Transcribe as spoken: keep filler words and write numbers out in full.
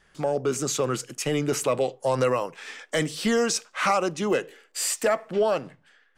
Small business owners attaining this level on their own. And here's how to do it. Step one,